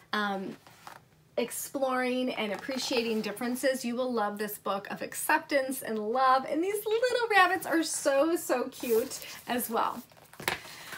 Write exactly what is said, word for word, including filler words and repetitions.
um, exploring and appreciating differences, you will love this book of acceptance and love. And these little rabbits are so, so cute as well.